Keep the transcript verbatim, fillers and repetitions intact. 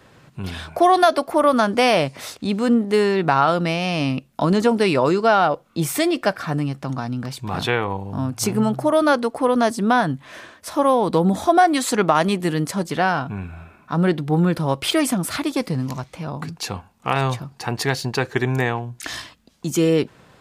음. 코로나도 코로나인데 이분들 마음에 어느 정도의 여유가 있으니까 가능했던 거 아닌가 싶어요. 맞아요. 어, 지금은 음. 코로나도 코로나지만 서로 너무 험한 뉴스를 많이 들은 처지라 음. 아무래도 몸을 더 필요 이상 사리게 되는 것 같아요. 그렇죠. 아유, 그쵸. 잔치가 진짜 그립네요. 이제